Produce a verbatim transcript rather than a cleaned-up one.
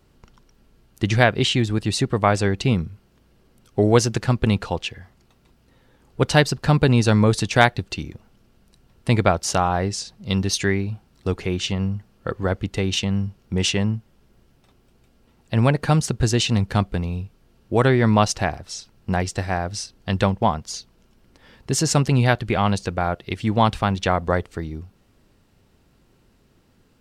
Did you have issues with your supervisor or team? Or was it the company culture? What types of companies are most attractive to you? Think about size, industry, location, reputation, mission. And when it comes to position and company, what are your must-haves, nice-to-haves, and don't-wants? This is something you have to be honest about if you want to find a job right for you.